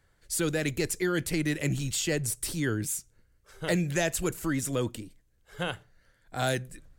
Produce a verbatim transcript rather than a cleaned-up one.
so that it gets irritated and he sheds tears. And that's what frees Loki. Huh. Uh,